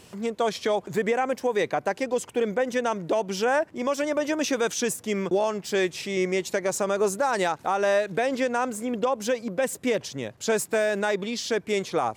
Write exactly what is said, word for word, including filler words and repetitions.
Wybieramy człowieka, takiego, z którym będzie nam dobrze i może nie będziemy się we wszystkim łączyć i mieć tego samego zdania, ale będzie nam z nim dobrze i bezpiecznie przez te najbliższe pięć lat.